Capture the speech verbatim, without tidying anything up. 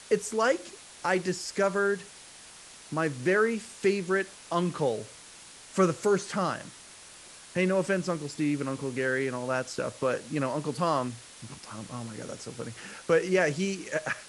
It's like I discovered my very favorite uncle for the first time. Hey, no offense, Uncle Steve and Uncle Gary and all that stuff, but, you know, Uncle Tom, Uncle Tom, oh my God, that's so funny. But yeah, he,